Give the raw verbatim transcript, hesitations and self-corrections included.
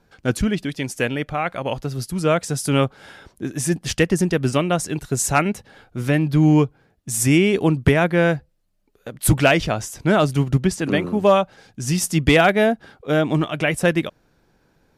Natürlich durch den Stanley Park, aber auch das, was du sagst, dass du eine, es sind, Städte sind ja besonders interessant, wenn du See und Berge zugleich hast. Ne? Also du, du bist in mhm. Vancouver, siehst die Berge ähm, und gleichzeitig